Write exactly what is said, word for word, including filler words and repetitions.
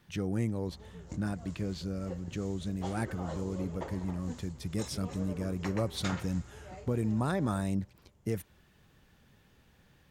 Joe Ingles, not because of Joe's any lack of ability, but because, you know, to, to get something, you got to give up something. But in my mind, if